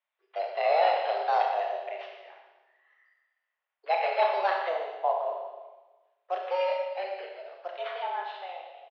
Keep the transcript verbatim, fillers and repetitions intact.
tercer soldado de prestigio. Ya que ya jugaste un poco, ¿por qué el primero? ¿Por qué se llama ese